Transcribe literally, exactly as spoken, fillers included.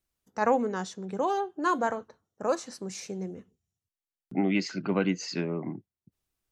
Второму нашему герою, наоборот, проще с мужчинами. Ну, если говорить